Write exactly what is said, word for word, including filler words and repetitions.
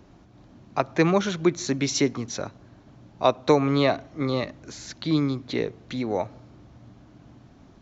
А ты можешь быть собеседница, а то мне не скинете пиво.